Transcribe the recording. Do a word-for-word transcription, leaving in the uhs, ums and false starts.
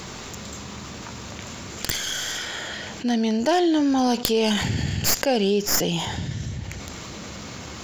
на миндальном молоке с корицей.